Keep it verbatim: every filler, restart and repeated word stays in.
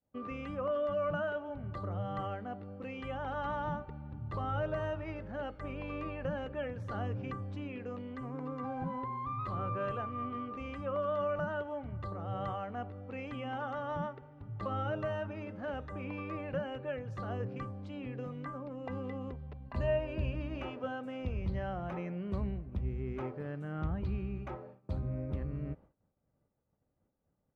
ദിയോളവും പ്രാണപ്രിയ പലവിധ പീഡകൾ സഹിച്ചിടുന്നു. പകലന്തിയോളവും പ്രാണപ്രിയ പലവിധ പീഡകൾ സഹിച്ചിടുന്നു. ദൈവമേ, ഞാനെന്നും ഏകനായി